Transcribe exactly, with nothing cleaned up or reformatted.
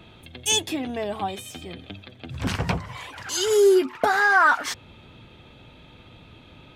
Ekelmehlhäuschen. Ih, bah.